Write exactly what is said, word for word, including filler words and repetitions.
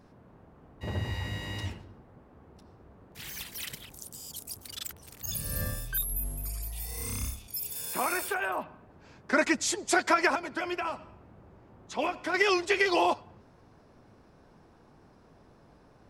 잘했어요. 그렇게 침착하게 하면 됩니다. 정확하게 움직이고.